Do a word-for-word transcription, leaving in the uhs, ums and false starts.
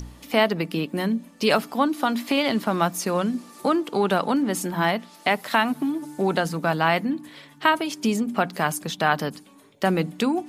Pferde begegnen, die aufgrund von Fehlinformationen und/oder Unwissenheit erkranken oder sogar leiden, habe ich diesen Podcast gestartet, damit du